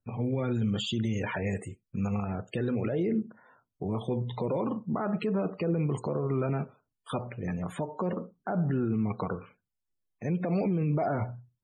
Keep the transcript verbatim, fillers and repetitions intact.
هو اللي ممشي لي حياتي ان انا اتكلم قليل واخد قرار، بعد كده اتكلم بالقرار اللي انا خدته، يعني افكر قبل ما اقرر. انت مؤمن بقى